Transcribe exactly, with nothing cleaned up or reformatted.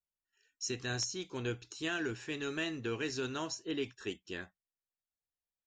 C'est ainsi qu'on obtient le phénomène de résonance électrique.